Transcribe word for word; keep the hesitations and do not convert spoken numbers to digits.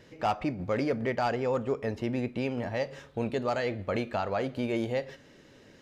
काफ़ी बड़ी अपडेट आ रही है और जो एनसीबी की टीम है उनके द्वारा एक बड़ी कार्रवाई की गई है।